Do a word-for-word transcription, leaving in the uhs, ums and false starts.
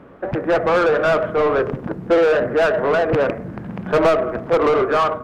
Up early enough so that Sarah and Jack Valenti and some of them could put a little Johnson